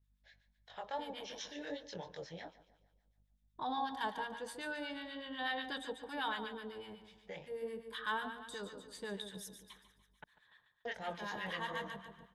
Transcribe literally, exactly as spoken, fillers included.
다다음 주 수요일쯤 어떠세요? 어, 다다음 주 수요일 날도 좋고요. 아니면은 네. 그 다음 주 수요일도 좋습니다. 다다음 주 제가 다, 수요일에는